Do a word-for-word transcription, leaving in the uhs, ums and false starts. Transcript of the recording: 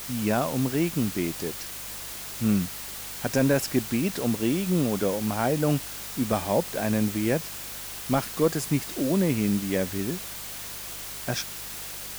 Pia um Regen betet. Hm, hat dann das Gebet um Regen oder um Heilung überhaupt einen Wert? Macht Gott es nicht ohnehin, wie er will?